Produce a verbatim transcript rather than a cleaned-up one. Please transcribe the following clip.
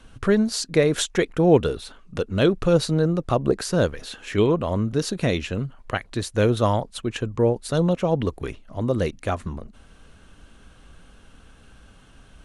Prince gave strict orders that no person in the public service should, on this occasion, practice those arts which had brought so much obloquy on the late government.